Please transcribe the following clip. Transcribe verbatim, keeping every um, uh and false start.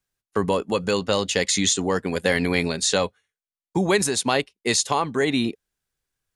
for what Bill Belichick's used to working with there in New England. So who wins this, Mike? Is Tom Brady